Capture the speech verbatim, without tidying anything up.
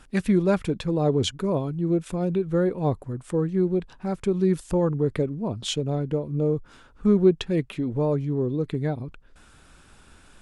If you left it till I was gone, you would find it very awkward, for you would have to leave Thornwick at once, and I don't know who would take you while you were looking out."